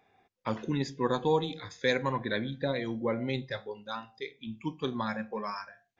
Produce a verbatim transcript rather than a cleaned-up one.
Alcuni esploratori affermano che la vita è ugualmente abbondante in tutto il mare polare.